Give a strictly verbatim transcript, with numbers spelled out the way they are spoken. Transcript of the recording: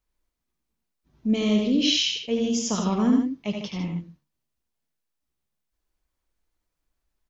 Maɛlic ay isseɣren akken.